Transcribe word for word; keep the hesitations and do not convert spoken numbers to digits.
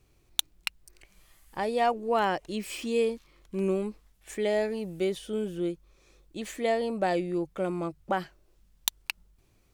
Ayawa ifie num fleuri besunzue ifleuri bayo klamakpa.